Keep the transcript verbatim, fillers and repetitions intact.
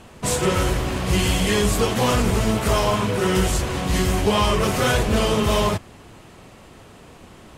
He is the one who conquers. You are a threat no longer.